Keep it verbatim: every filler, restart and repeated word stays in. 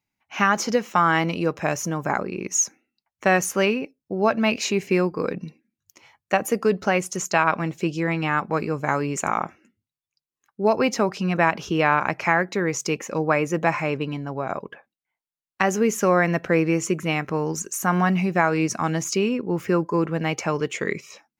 How to define your personal values. Firstly, what makes you feel good? That's a good place to start when figuring out what your values are. What we're talking about here are characteristics or ways of behaving in the world. As we saw in the previous examples, someone who values honesty will feel good when they tell the truth.